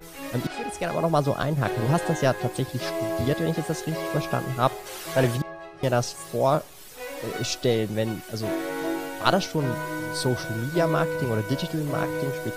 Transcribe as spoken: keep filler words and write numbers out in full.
Ähm, ich würde jetzt gerne aber noch mal so einhaken. Du hast das ja tatsächlich studiert, wenn ich jetzt das richtig verstanden habe. Ich meine, wie mir das vorstellen, wenn, also war das schon Social Media Marketing oder Digital Marketing?